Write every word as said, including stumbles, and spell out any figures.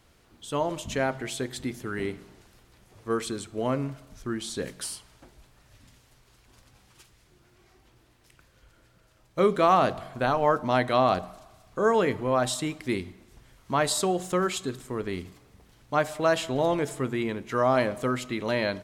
Psalms chapter sixty-three, verses one through six. O God, thou art my God. Early will I seek thee. My soul thirsteth for thee. My flesh longeth for thee in a dry and thirsty land,